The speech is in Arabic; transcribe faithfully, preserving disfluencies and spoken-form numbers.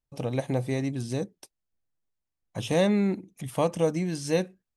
الفترة اللي احنا فيها دي بالذات، عشان الفترة دي بالذات